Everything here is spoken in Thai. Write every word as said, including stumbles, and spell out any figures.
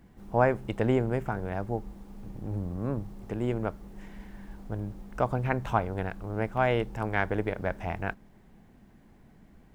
เพราะว่าอิตาลีมันไม่ฟังอยู่แล้วพวกอิตาลีมันแบบมันก็ค่อนข้างถอยเหมือนกันนะมันไม่ค่อยทำงานเป็นระเบียบแบบแผนนะ